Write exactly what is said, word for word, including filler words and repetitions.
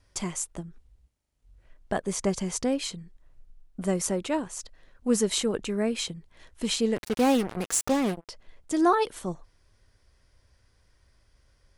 test them. But this detestation, though so just, was of short duration, for she looked again and exclaimed, "Delightful!"